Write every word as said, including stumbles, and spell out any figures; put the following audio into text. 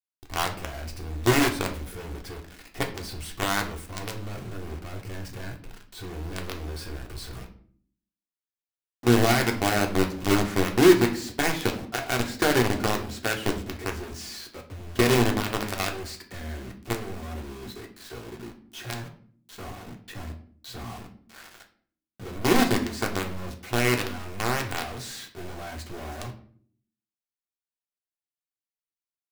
podcast. And do yourself a favor to hit the subscribe or follow button on your podcast app so you'll never miss an episode. We're live at Wildwoods Blue for a music special. I, I'm starting to call them specials because it's getting them out of the artist and putting a lot of music. So the chat song, chat song. The music is something that was played around my house in the last while.